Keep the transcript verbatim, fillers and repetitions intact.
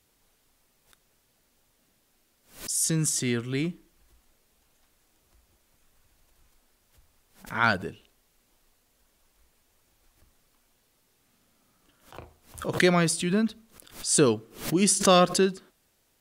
sincerely عادل. Okay, my student, so we started